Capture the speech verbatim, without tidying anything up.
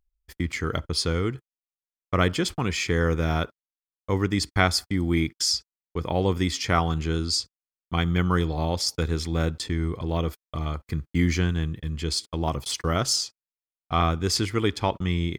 future episode. But I just want to share that over these past few weeks, with all of these challenges, my memory loss that has led to a lot of uh, confusion and, and just a lot of stress, uh, this has really taught me